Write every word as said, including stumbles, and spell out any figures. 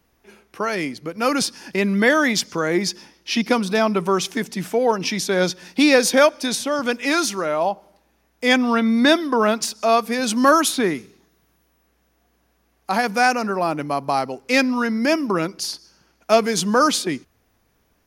praise. But notice in Mary's praise, she comes down to verse fifty-four and she says, He has helped His servant Israel in remembrance of His mercy. I have that underlined in my Bible. In remembrance of His mercy.